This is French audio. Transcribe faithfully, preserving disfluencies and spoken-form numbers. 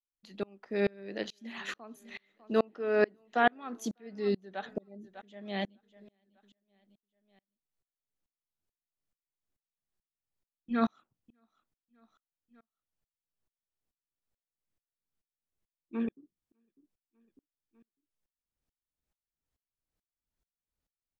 donc euh, dans le sud de la France. Donc, euh, parle-moi un petit peu de, de Barcelone, de jamais allé. Non, mhm,